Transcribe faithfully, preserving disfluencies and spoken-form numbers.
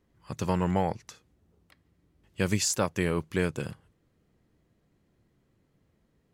Att det var normalt. Jag visste att det jag upplevde